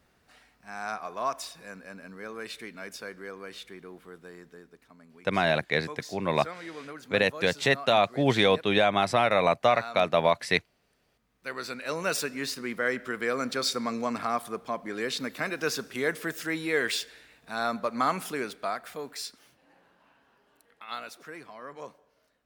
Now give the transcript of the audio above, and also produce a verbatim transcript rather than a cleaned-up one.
Tämän jälkeen sitten kunnolla vedettyä jetaa. Kuusi joutui jäämään sairaalaan tarkkailtavaksi. There was an illness that used to be very prevalent just among one half of the population. It kind of disappeared for three years, um, but man flu is back, folks, and it's pretty horrible.